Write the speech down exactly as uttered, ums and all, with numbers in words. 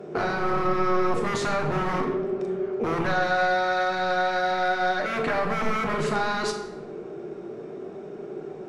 أنفسهم أولئك هم الفاسقون.